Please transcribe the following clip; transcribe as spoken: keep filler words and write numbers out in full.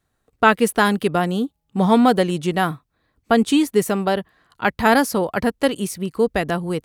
پاکستان کے بانی محمد علی جناح پنچیس دسمبر اٹھارہ سو اتھتر عیسوی کو پیدا ہوئے